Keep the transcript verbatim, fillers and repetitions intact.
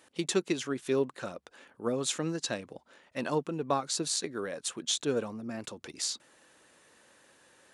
He took his refilled cup, rose from the table, and opened a box of cigarettes which stood on the mantelpiece.